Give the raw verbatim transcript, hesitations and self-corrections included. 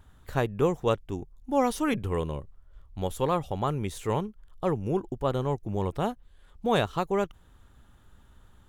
খাদ্যৰ সোৱাদটো বৰ আচৰিত ধৰণৰ; মচলাৰ সমান মিশ্ৰণ আৰু মূল উপাদানৰ কোমলতা মই আশা কৰাতকৈ